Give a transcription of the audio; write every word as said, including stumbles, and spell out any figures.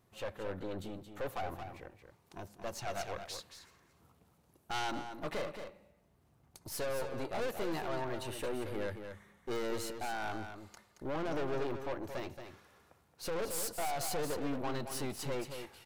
Checker D N G Profile Manager. That's, that's how that works. Um, okay, so the other thing that I wanted to show you here is um, one other really important thing. So let's uh, say that we wanted to take